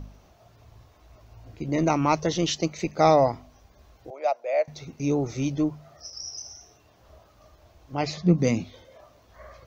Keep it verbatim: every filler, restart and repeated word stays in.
Aqui dentro da mata a gente tem que ficar, ó, olho aberto e ouvido, mas tudo bem.